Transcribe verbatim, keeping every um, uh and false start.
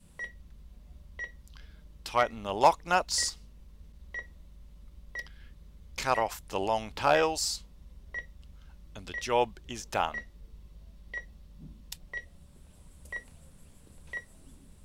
Tighten the lock nuts. Cut off the long tails, and the job is done.